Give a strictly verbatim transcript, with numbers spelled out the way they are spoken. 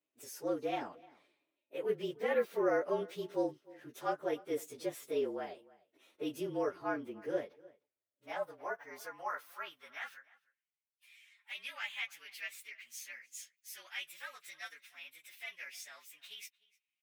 to slow down. It would be better for our own people who talk like this to just stay away. They do more harm than good. Now the workers are more afraid than ever. I knew I had to address their concerns, so I developed another plan to defend ourselves in case...